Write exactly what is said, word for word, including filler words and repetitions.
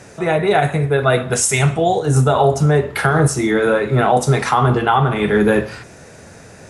The idea, I think that like the sample is the ultimate currency or the you know ultimate common denominator that